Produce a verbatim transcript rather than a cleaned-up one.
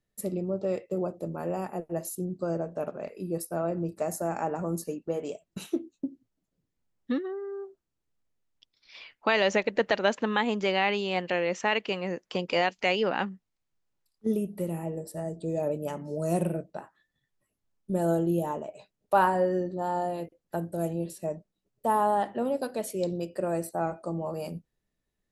Salimos de, de Guatemala a las cinco de la tarde y yo estaba en mi casa a las once y media. Mm. Bueno, o sea que te tardaste más en llegar y en regresar que en, que en quedarte ahí, va. Literal, o sea, yo ya venía muerta. Me dolía la espalda de tanto venir sentada. Lo único que sí, el micro estaba como bien.